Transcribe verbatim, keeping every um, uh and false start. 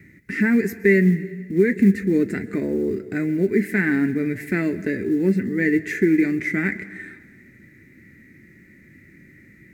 how it's been working towards that goal, and what we found when we felt that we wasn't really truly on track